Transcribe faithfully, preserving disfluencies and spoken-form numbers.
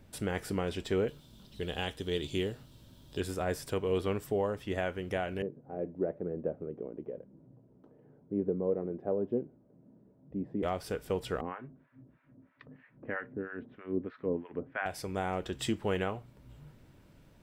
maximizer to it. You're going to activate it here. This is iZotope Ozone four. If you haven't gotten it, I'd recommend definitely going to get it. Leave the mode on intelligent. D C offset filter on. Character smooth. Let's go a little bit fast and loud to two point oh.